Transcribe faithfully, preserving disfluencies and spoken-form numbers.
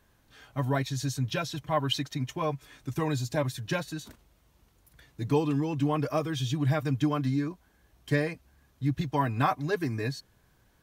of righteousness and justice. Proverbs sixteen twelve, the throne is established through justice. The golden rule, do unto others as you would have them do unto you. Okay? You people are not living this.